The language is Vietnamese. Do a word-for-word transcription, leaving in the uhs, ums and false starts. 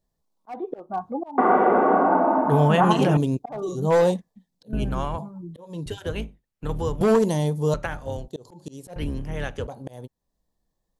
Ai biết được mà, đúng hông? Đúng rồi, em Đã nghĩ là được mình ừ. thử thôi. Tại vì Ừm, nó ừm. nếu mà mình chơi được ấy, nó vừa vui này, vừa tạo, kiểu, không khí gia đình hay là, kiểu, bạn bè mình